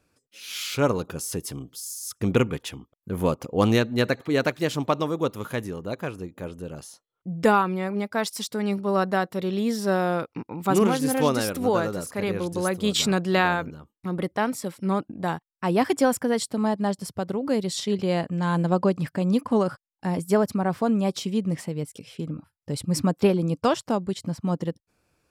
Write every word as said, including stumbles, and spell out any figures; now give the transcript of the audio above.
Шерлока с этим, с Камбербэтчем. Вот. Он, я, я, так, я так понимаю, что он под Новый год выходил, да, каждый, каждый раз? Да, мне, мне кажется, что у них была дата релиза, возможно, ну, Рождество, Рождество. Наверное. Это да, да, скорее было бы логично да. для да, да, да. британцев, но да. А я хотела сказать, что мы однажды с подругой решили на новогодних каникулах э, сделать марафон неочевидных советских фильмов. То есть мы смотрели не то, что обычно смотрят